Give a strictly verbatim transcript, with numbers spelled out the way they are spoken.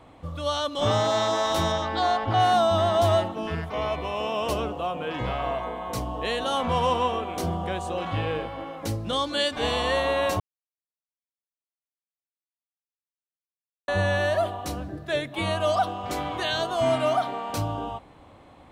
Tu amor, por favor, dame ya el amor que soñé, no me des. Te quiero.